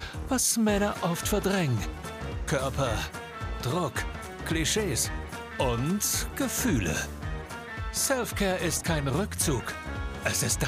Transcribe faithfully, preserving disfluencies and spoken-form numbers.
was Männer oft verdrängen. Körper, Druck, Klischees und Gefühle. Self-Care ist kein Rückzug. Es ist